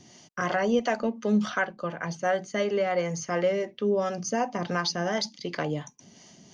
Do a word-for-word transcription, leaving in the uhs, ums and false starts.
Arraietako punk hardcore azaltzailearen zaletuontzat arnasa da Estricalla.